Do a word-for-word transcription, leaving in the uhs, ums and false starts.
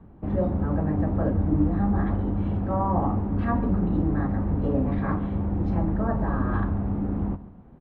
เครือของเรากำลังจะเปิดภูมิล่าใหม่ก็ถ้าเป็นคุณอิงมากับคุณเอนะคะดิฉันก็จะ